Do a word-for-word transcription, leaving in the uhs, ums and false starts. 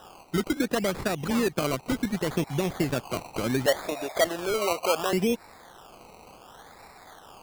L'équipe de Tabasca a brillé par la précipitation dans ses attaques. Les assauts de Kalumé ou encore Mandé